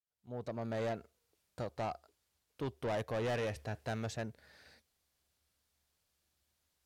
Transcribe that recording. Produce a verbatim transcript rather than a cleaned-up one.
muutama meidän tota, tuttu aikoo järjestää tämmöisen